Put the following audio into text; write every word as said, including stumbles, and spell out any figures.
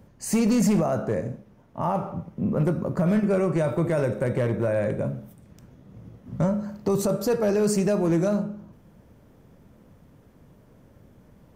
सीधी सी बात है, आप मतलब कमेंट करो कि आपको क्या लगता है क्या रिप्लाई आएगा। हाँ, तो सबसे पहले वो सीधा बोलेगा